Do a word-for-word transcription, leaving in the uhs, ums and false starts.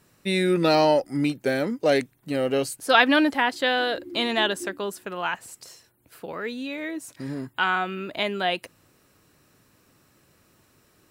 you now meet them? Like, you know, those. So I've known Natasha in and out of circles for the last four years. Mm-hmm. Um, and like,